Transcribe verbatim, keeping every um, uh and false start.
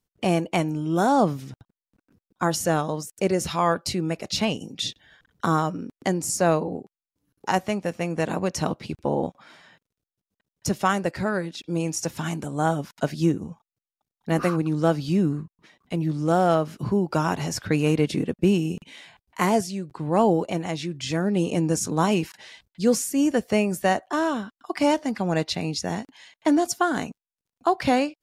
and, and love ourselves, it is hard to make a change. Um, and so I think the thing that I would tell people, to find the courage means to find the love of you. And I think when you love you and you love who God has created you to be, as you grow and as you journey in this life, you'll see the things that, ah, okay, I think I want to change that. And that's fine. Okay,